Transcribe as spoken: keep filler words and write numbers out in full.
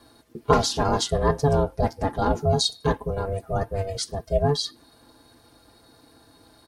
Els relacionats en el plec de clàusules economicoadministratives